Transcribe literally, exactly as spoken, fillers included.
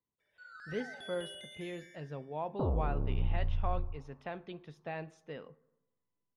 This first appears as a wobble while the hedgehog is attempting to stand still.